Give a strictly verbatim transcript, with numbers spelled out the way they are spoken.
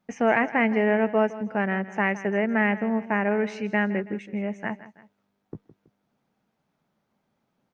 به سرعت پنجره را باز می‌کند. سر صدای مردم و فرار و شیون به گوش می‌رسد.